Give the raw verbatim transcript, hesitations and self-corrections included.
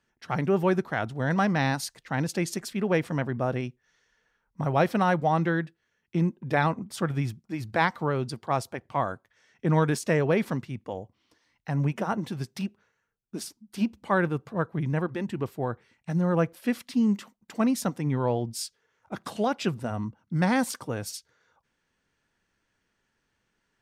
trying to avoid the crowds, wearing my mask, trying to stay six feet away from everybody. My wife and I wandered in down sort of these, these back roads of Prospect Park in order to stay away from people. And we got into this deep, this deep part of the park we'd never been to before. And there were like fifteen, twenty something year olds, a clutch of them, maskless,